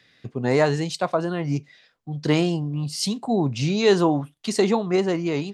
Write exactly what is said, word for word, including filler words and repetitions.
né? E às vezes a gente está fazendo ali um trem em cinco dias, ou que seja um mês ali aí,